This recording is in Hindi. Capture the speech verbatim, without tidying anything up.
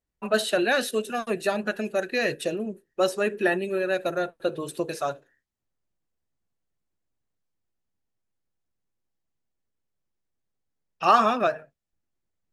बस चल रहा है, सोच रहा हूँ एग्जाम खत्म करके चलूं। बस वही प्लानिंग वगैरह कर रहा था दोस्तों के साथ। हाँ हाँ भाई।